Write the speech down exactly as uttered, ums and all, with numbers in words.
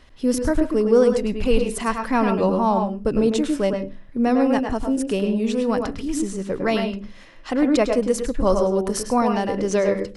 He was perfectly willing to be paid his half-crown and go home, but Major Flint, remembering that Puffin's game usually went to pieces if it rained, had rejected this proposal with the scorn that it deserved.